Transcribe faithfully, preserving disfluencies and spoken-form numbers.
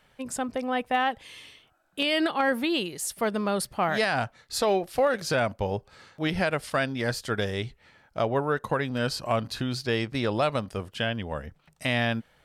something like that in R Vs for the most part. Yeah. So, for example, we had a friend yesterday. Uh, we're recording this on Tuesday, the eleventh of January. And